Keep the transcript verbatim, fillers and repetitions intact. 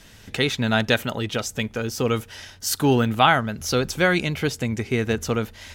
education, and I definitely just think those sort of school environments. So it's very interesting to hear that sort of